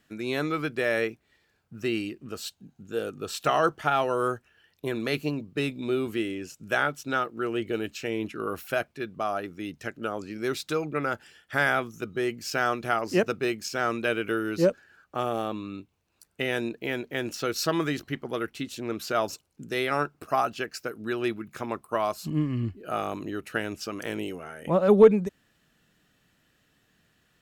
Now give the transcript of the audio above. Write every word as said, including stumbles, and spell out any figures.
At the end of the day, the the the the star power in making big movies, that's not really going to change or affected by the technology. They're still going to have the big sound houses, yep. the big sound editors. Yep. Um, and, and, and so some of these people that are teaching themselves, they aren't projects that really would come across mm. um, your transom anyway. Well, it wouldn't.